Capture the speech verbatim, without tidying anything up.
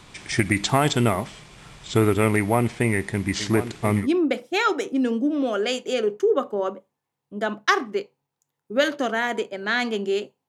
should be tight enough so that only one finger can be slipped under. Yimbe hewbe ina ngummo leyɗele tubakooɓe ngam arde weltorade e nange nge